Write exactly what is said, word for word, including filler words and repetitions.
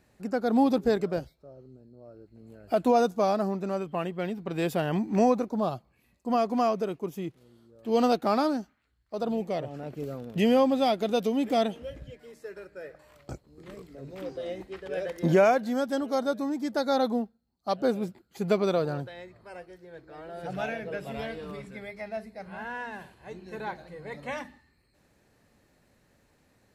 किता कर मुंह उधर फेर के पै तू आदत पा ना हुण तेन आदत पानी पैनी तो प्रदेश आया मुंह उधर घुमा घुमा घुमा उधर कुर्सी तू उन्हां दा काना मैं उधर मुंह कर जिवें ओ मजाक करदा तू भी कर यार जिवें तेनू करदा तू भी कीता कर अगू आपे सीधा पदरा हो जाना हमारे दसिया फीस किवें कहंदा सी करना हां इधर रख के वेख